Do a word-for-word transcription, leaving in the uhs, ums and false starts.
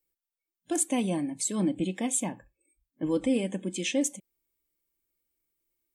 Постоянно все наперекосяк. Вот и это путешествие